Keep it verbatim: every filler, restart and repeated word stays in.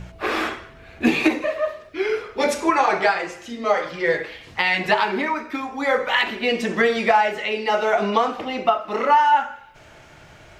What's going on, guys? T-Mart here, and I'm here with Coop. We are back again to bring you guys another monthly but brah